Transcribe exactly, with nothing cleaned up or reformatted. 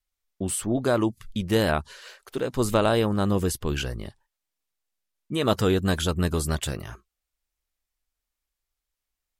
usługa lub idea, które pozwalają na nowe spojrzenie. Nie ma to jednak żadnego znaczenia.